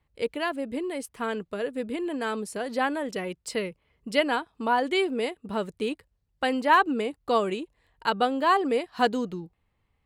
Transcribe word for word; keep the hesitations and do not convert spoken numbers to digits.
एकरा विभिन्न स्थान पर विभिन्न नामसँ जानल जाइत छै जेना मालदीवमे भवतिक, पंजाबमे कौड़ी आ बंगालमे हदुदू।